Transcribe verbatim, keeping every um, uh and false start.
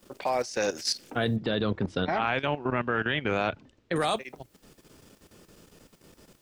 Pause says. I, I don't consent. I don't remember agreeing to that. Hey, Rob?